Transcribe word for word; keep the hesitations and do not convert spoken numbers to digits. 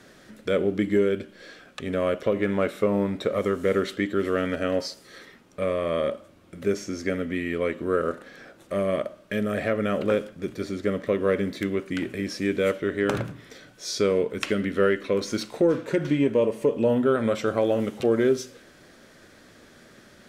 That will be good. You know, I plug in my phone to other better speakers around the house. Uh, this is going to be like rare. Uh, and I have an outlet that this is going to plug right into with the A C adapter here. So it's going to be very close. This cord could be about a foot longer. I'm not sure how long the cord is.